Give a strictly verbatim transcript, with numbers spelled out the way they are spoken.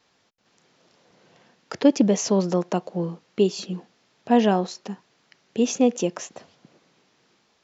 кто тебя создал такую песню пожалуйста песня текст